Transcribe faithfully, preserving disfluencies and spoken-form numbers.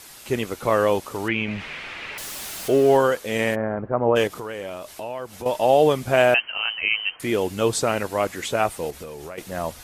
Kenny Vaccaro, Kareem Orr, and Kamalea Correa are all in pad on Hayden Field. No sign of Roger Saffold, though, right now.